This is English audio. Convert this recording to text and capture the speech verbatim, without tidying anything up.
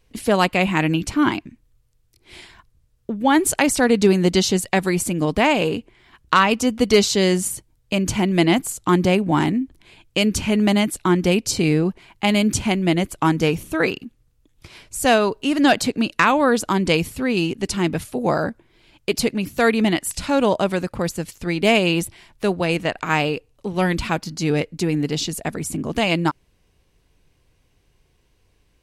feel like I had any time. Once I started doing the dishes every single day, I did the dishes in ten minutes on day one, in ten minutes on day two, and in ten minutes on day three. So even though it took me hours on day three the time before, it took me thirty minutes total over the course of three days, the way that I learned how to do it, doing the dishes every single day and not